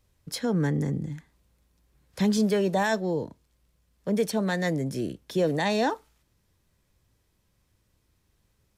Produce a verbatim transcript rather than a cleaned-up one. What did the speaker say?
처음 만났네. 당신 저기 나하고 언제 처음 만났는지 기억나요?